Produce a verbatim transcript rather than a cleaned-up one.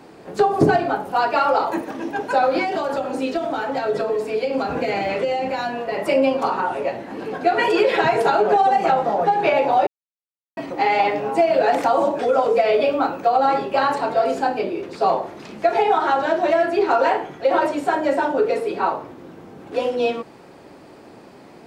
中西文化交流，就呢一個重視中文又重視英文嘅呢一間誒精英學校嚟嘅。咁咧，以下一首歌咧又分別係改誒，即係兩首好古老嘅英文歌啦，而加插咗啲新嘅元素。咁希望校長退休之後咧，你開始新嘅生活嘅時候，仍然